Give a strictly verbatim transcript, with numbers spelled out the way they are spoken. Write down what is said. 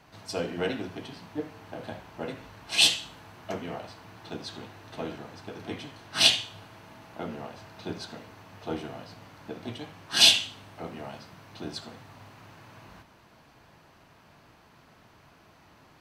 So you ready with the pictures? Yep. Okay, ready? Open your eyes, clear the screen, close your eyes, get the picture. Open your eyes, clear the screen, close your eyes, get the picture. Open your eyes, clear the screen.